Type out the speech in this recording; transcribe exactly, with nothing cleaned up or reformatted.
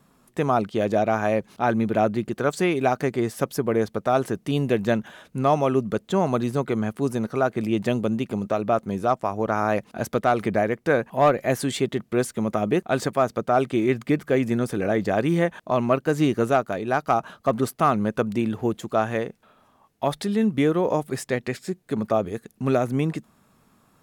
استعمال کیا جا رہا ہے۔ عالمی برادری کی طرف سے علاقے کے اس سب سے بڑے اسپتال سے تین درجن نومولود بچوں اور مریضوں کے محفوظ انخلاء کے لیے جنگ بندی کے مطالبات میں اضافہ ہو رہا ہے۔ اسپتال کے ڈائریکٹر اور ایسوسیٹڈ پریس کے مطابق الشفا اسپتال کے ارد گرد کئی دنوں سے لڑائی جاری ہے اور مرکزی غزہ کا علاقہ قبرستان میں تبدیل ہو چکا ہے۔ آسٹریلین بیورو آف اسٹیٹسٹکس کے مطابق ملازمین کی